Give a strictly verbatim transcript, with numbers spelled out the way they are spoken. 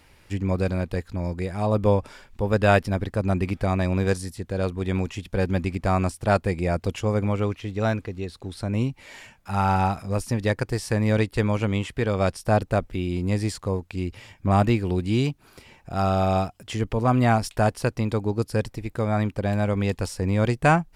učiť moderné technológie, alebo povedať napríklad na digitálnej univerzite teraz budem učiť predmet digitálna stratégia. To človek môže učiť len, keď je skúsený a vlastne vďaka tej seniorite môžem inšpirovať startupy, neziskovky, mladých ľudí. Čiže podľa mňa stať sa týmto Google certifikovaným trénerom je tá seniorita.